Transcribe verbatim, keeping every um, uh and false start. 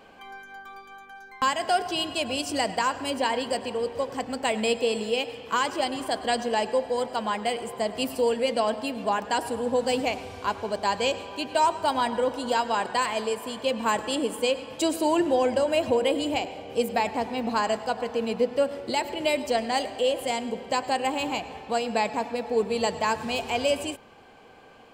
भारत और चीन के बीच लद्दाख में जारी गतिरोध को खत्म करने के लिए आज यानी सत्रह जुलाई को कोर कमांडर स्तर की सोलहवें दौर की वार्ता शुरू हो गई है। आपको बता दें कि टॉप कमांडरों की यह वार्ता एल ए सी के भारतीय हिस्से चुशूल मोल्डो में हो रही है। इस बैठक में भारत का प्रतिनिधित्व lieutenant general A Sen Gupta कर रहे हैं। वहीं बैठक में पूर्वी लद्दाख में एल ए सी